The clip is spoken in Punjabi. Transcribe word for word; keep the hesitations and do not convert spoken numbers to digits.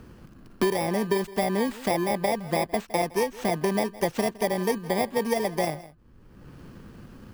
ਪੁਰਾਣੇ ਦੋਸਤਾਂ ਨੂੰ ਸਾਲਾਂ ਬਾਅਦ ਵਾਪਸ ਆ ਕੇ ਸਾਡੇ ਨਾਲ ਕਸਰਤ ਕਰਨ ਲਈ ਬਹੁਤ ਵਧੀਆ ਲੱਗਦਾ ਹੈ।